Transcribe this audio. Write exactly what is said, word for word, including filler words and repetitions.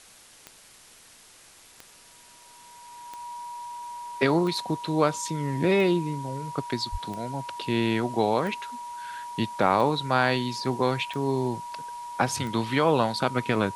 Eu escuto assim, vez e nunca, Peso Pluma, porque eu gosto e tal, mas eu gosto assim do violão, sabe aquela